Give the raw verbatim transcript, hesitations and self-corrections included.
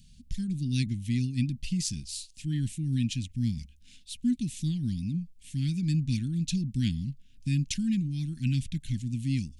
part of a leg of veal into pieces, three or four inches broad. Sprinkle flour on them, fry them in butter until brown, then turn in water enough to cover the veal.